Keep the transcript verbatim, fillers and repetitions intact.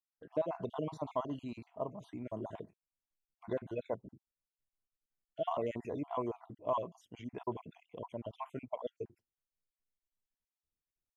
لا لا دخل مثلا حوالي يجي أربع سنين ولا حاجة بجد دخل. اه يعني مش قديم أوي يعني اه بس مش جديد أوي برضه، هو كان أطراف الحوالي كده.